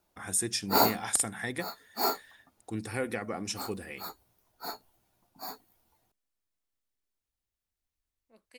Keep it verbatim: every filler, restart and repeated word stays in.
ما حسيتش ان هي احسن حاجه، كنت هرجع بقى مش هاخدها يعني. اوكي.